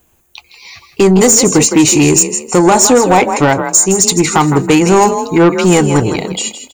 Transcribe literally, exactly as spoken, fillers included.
In this superspecies, the lesser white throat seems to be from the basal European lineage.